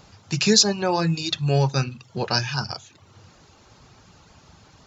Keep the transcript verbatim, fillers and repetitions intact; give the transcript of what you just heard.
Because I know I need more than what I have.